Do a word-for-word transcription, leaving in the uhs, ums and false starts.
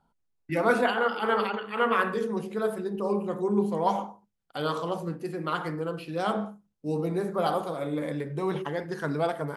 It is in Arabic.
يا باشا، انا انا انا أنا ما عنديش مشكله في اللي انت قلته ده كله صراحه. انا خلاص متفق معاك ان انا امشي دهب. وبالنسبه للعلاقه اللي اللي بدوي الحاجات دي، خلي بالك انا